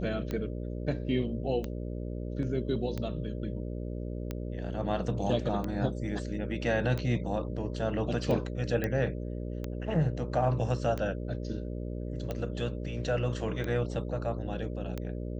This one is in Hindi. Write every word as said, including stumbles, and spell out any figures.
सकता है यार फिर कि वो फिर से कोई बॉस डांट दे अपने को। यार हमारा तो क्या बहुत काम है यार, करें। सीरियसली। अभी क्या है ना कि बहुत दो चार लोग तो छोड़ अच्छा के चले गए, तो काम बहुत ज्यादा है। अच्छा। तो मतलब जो तीन चार लोग छोड़ के गए उन सबका काम हमारे ऊपर आ गया है।